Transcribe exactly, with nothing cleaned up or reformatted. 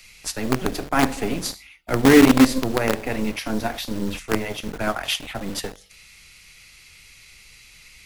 So we've looked at bag fees, a really useful way of getting a transaction in the free agent without actually having to